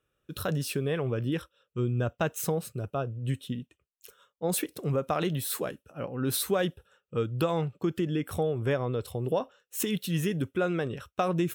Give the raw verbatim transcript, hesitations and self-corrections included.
traditionnel, on va dire, euh, n'a pas de sens, n'a pas d'utilité. Ensuite, on va parler du swipe. Alors le swipe euh, d'un côté de l'écran vers un autre endroit, c'est utilisé de plein de manières. Par défaut,